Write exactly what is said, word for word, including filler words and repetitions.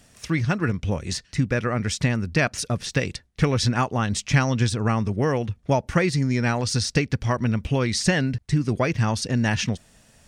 three hundred employees to better understand the depths of state. Tillerson outlines challenges around the world while praising the analysis State Department employees send to the White House and national